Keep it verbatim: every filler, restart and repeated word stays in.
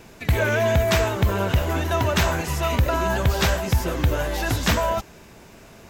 Girl, you know I love you so much. You know I love you so much.